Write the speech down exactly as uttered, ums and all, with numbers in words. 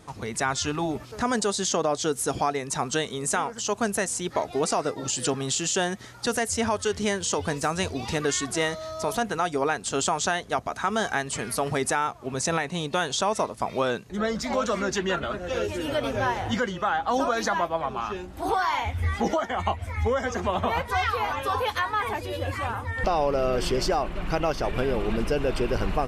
回家之路，他们就是受到这次花莲强震影响，受困在西堡国小的五十九名师生，就在七号这天受困将近五天的时间，总算等到游览车上山，要把他们安全送回家。我们先来听一段稍早的访问。你们已经多久没有见面了？一个礼拜。一个礼拜啊，会不会很想爸爸妈妈？不会，不会啊，不会很想爸爸妈妈。因为昨天昨天阿嬷才去学校。到了学校看到小朋友，我们真的觉得很放